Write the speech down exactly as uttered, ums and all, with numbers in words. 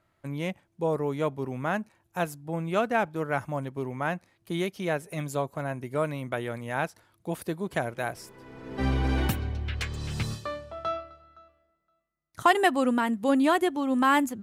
با رویا برومند از بنیاد عبدالرحمن برومند که یکی از امضا کنندگان این بیانیه است گفتگو کرده است. خانم برومند، بنیاد برومند